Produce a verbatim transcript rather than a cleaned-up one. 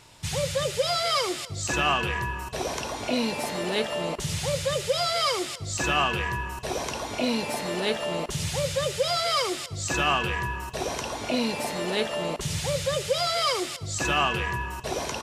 It's a gift! Solid. It's liquid. It's a gift! Solid. It's liquid. It's a gift! Solid. It's liquid. It's a gift! Solid.